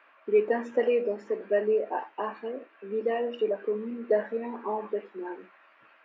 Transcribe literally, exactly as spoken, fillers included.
Il est installé dans cette vallée à Arey, village de la commune d'Arriens-en-Bethmale.